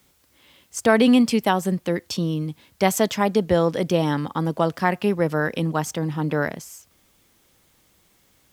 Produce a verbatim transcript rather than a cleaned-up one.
Starting in two thousand thirteen, DESA tried to build a dam on the Gualcarque River in western Honduras.